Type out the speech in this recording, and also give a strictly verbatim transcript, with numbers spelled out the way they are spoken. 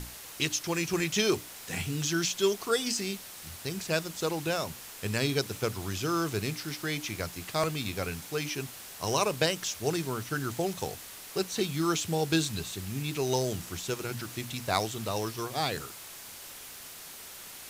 It's twenty twenty-two. Things are still crazy. Things haven't settled down. And now you got the Federal Reserve and interest rates, you got the economy, you got inflation. A lot of banks won't even return your phone call. Let's say you're a small business and you need a loan for seven hundred fifty thousand dollars or higher.